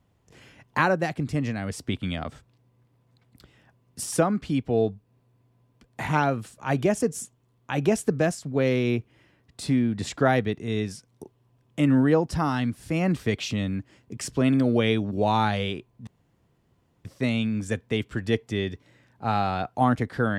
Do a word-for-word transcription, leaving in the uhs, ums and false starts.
Out of that contingent I was speaking of, some people have, I guess it's, I guess the best way to describe it is in real time fan fiction explaining away why things that they've predicted uh, aren't occurring.